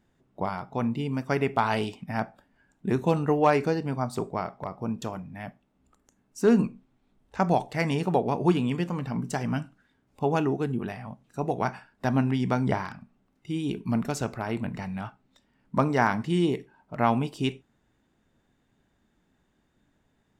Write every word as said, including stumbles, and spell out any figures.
กว่าคนที่ไม่ค่อยได้ไปนะครับหรือคนรวยก็จะมีความสุขกว่ากว่าคนจนนะครับซึ่งถ้าบอกแค่นี้ก็บอกว่าโอ้ยอย่างนี้ไม่ต้องไปทำวิจัยมั้งเพราะว่ารู้กันอยู่แล้วเขาบอกว่าแต่มันมีบางอย่างที่มันก็เซอร์ไพรส์เหมือนกันเนาะบางอย่างที่เราไม่คิด